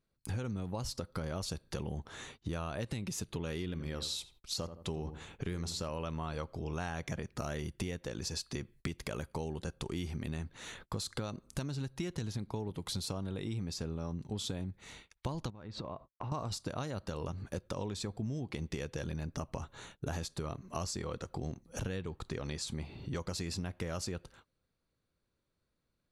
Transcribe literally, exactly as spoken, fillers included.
hölmöön vastakkainasetteluun, ja etenkin se tulee ilmi, jos sattuu ryhmässä olemaan joku lääkäri tai tieteellisesti pitkälle koulutettu ihminen, koska tämmöiselle tieteellisen koulutuksen saaneelle ihmiselle on usein valtava iso haaste ajatella, että olisi joku muukin tieteellinen tapa lähestyä asioita kuin reduktionismi, joka siis näkee asiat